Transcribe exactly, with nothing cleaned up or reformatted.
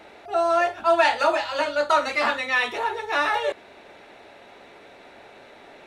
เฮ้ยเอาแหวนแล้วแหวนแล้วตอนนั้นแกทำยังไงแกทำยังไง